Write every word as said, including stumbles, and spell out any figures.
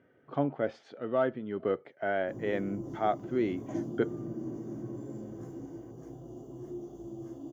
conquests arrive in your book uh, in part three, but